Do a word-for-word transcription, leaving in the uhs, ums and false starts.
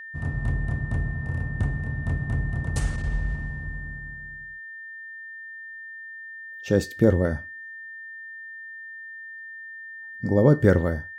Часть первая. Глава первая.